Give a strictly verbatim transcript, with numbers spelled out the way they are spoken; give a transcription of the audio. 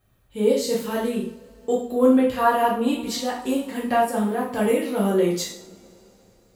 हे शेफाली, ओ कोनमे ठाढ़ आदमी पिछला एक घण्टासँ हमरा तरेड़ रहल अछि।